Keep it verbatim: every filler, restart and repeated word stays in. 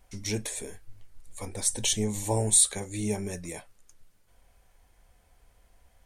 brzytwy, fantastycznie wąska via media.